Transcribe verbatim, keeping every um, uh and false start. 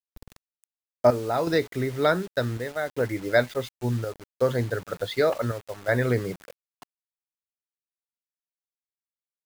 El Law de Cleveland també va aclarir diversos punts de dubtosa interpretació en el conveni limítrof.